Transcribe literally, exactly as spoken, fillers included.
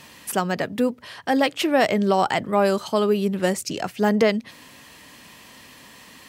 Slamet Abdub, a lecturer in law at Royal Holloway University of London,